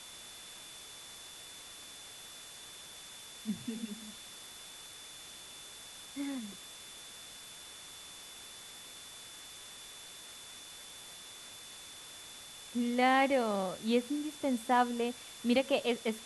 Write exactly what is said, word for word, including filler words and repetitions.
Claro, y es indispensable. Mira que es, es